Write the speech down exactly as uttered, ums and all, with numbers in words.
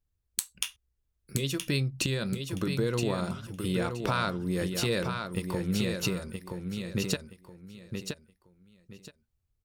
Ngico piny tyen obebedo war i apar wi acel i kom mia acel.